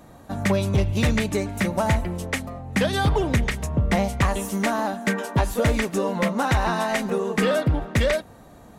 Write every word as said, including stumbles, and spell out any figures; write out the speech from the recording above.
When you give me dirty wine, yeah, boom. And I smile, I swear you blow my mind, oh. Yeah, yeah.